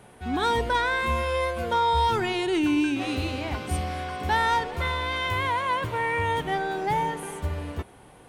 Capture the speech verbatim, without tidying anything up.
My mind more it is, but nevertheless